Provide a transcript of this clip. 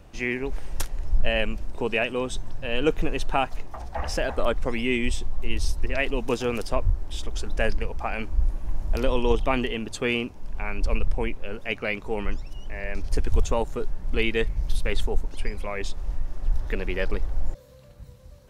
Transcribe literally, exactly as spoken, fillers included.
As usual, um, called the Outlaws. Uh, looking at this pack, a setup that I'd probably use is the Outlaw buzzer on the top, just looks like a dead little pattern, a little Lord's Bandit in between, and on the point an Egg Lane Cormorant. Um, typical twelve foot leader, space four foot between flies, going to be deadly.